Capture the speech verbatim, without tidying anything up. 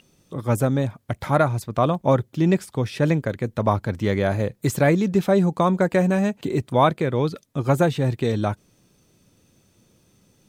गजा में अठारह अस्पतालों और क्लिनिक्स को शेलिंग करके तबाह कर दिया गया है। इस्राएली दिफाई हुकाम का कहना है कि इतवार के रोज गजा शहर के इलाके